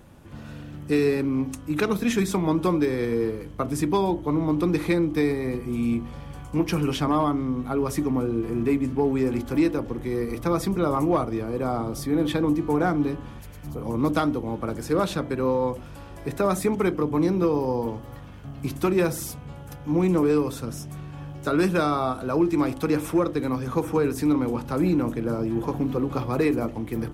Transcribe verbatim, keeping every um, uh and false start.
Eh, y Carlos Trillo hizo un montón de... participó con un montón de gente y muchos lo llamaban algo así como el, el David Bowie de la historieta, porque estaba siempre a la vanguardia. Era, si bien él ya era un tipo grande, o no tanto como para que se vaya, pero estaba siempre proponiendo historias muy novedosas. Tal vez la, la última historia fuerte que nos dejó fue el síndrome Guastavino, que la dibujó junto a Lucas Varela, con quien después